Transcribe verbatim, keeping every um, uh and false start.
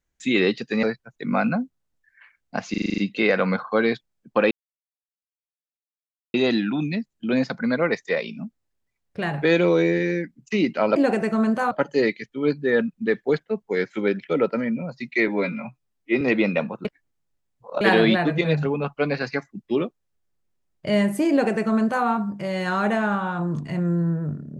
Sí, de hecho tenía esta semana, así que a lo mejor es por ahí del lunes, lunes a primera hora esté ahí, ¿no? Claro. Pero eh, sí, a la Y lo que te comentaba, parte de que subes de, de puesto, pues sube el suelo también, ¿no? Así que bueno, viene bien de ambos lados. Pero claro, ¿y tú claro, tienes claro. algunos planes hacia futuro? Eh, sí, lo que te comentaba, eh, ahora em,